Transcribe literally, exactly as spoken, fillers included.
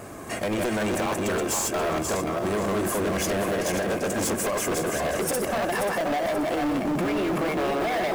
And even many doctors um, don't, we don't really fully understand it, and that, that, that these are folks who are so sad. It's just kind of helping and, and, and bringing greater awareness.